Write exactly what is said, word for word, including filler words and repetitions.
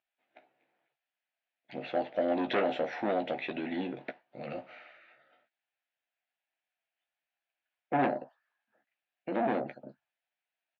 Bon, ça, on se prend un hôtel, on s'en fout, hein, tant qu'il y a deux lits. Voilà. Non, non, non.